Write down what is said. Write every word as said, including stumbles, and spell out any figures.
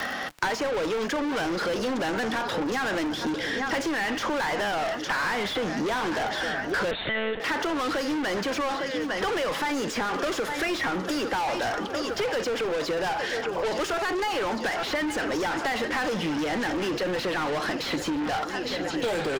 而且我用中文和英文问他同样的问题，他竟然出来的答案是一样的。可是他中文和英文就说都没有翻译腔，都是非常地道的。这个就是我觉得，我不说他内容本身怎么样，但是他的语言能力真的是让我很吃惊的。对对